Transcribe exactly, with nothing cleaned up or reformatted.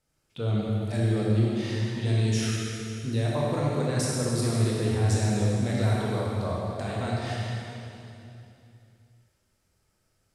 Tudom előadni, ugyanis ugye akkor, amikor Nancy Pelosi amerikai házelnök meglátogatta Tajvant,